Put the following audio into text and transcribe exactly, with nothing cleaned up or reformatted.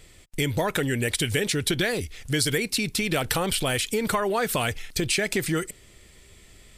Embark on your next adventure today. Visit A T T dot com slash in-car Wi-Fi to check if you're